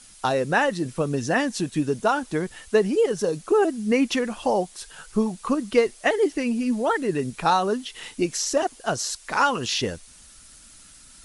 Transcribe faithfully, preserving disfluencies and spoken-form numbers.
I imagine from his answer to the doctor that he is a good-natured hulk who could get anything he wanted in college except a scholarship.